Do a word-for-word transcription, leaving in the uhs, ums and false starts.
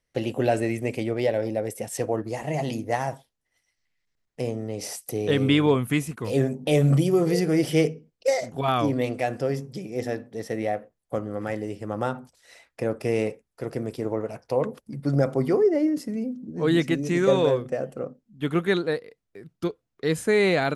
películas de Disney que yo veía, La Bella y la Bestia, se volvía realidad en En este, vivo, en físico. en, en vivo, en físico, dije, ¿qué? Y Wow. me encantó. Y llegué ese, ese día con mi mamá y le dije, mamá, creo que, creo que me quiero volver actor. Y pues me apoyó y de ahí decidí, de- Oye, qué decidí dedicarme al chido. teatro. Yo creo que el, eh, eh, tú- ese arte